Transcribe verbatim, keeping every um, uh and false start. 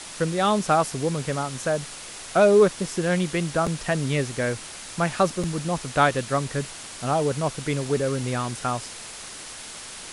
From the almshouse a woman came out and said, "Oh, if this had only been done ten years ago, my husband would not have died a drunkard, and I would not have been a widow in the almshouse."